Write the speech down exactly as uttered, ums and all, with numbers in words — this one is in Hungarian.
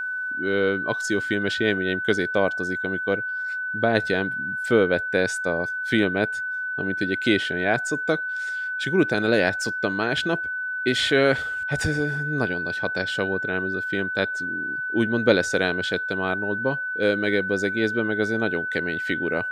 ö, akciófilmes élményeim közé tartozik, amikor bátyám fölvette ezt a filmet, amit ugye későn játszottak, és akkor utána lejátszottam másnap, és ö, hát nagyon nagy hatással volt rám ez a film, tehát úgymond beleszerelmesedtem Arnoldba, ö, meg ebbe az egészbe, meg azért nagyon kemény figura.